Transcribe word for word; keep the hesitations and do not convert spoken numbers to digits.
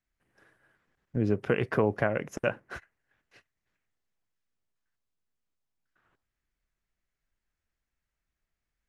who's a pretty cool character.